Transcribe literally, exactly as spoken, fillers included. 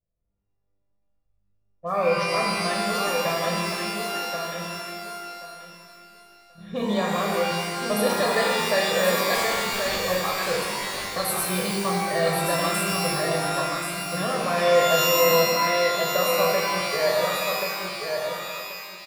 Wow, spannend. Nein, wusste ich gar nicht. Ja, Wahnsinn. Was ich tatsächlich bei äh, ChatGPT drauf achte, ist, dass es wenig von äh, dieser Massenunterhaltung kommt. Ne? Weil, also, das tatsächlich, äh, das tatsächlich